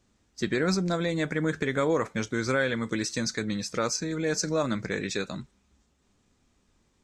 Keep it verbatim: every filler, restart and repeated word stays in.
Теперь возобновление прямых переговоров между Израилем и палестинской администрацией является главным приоритетом.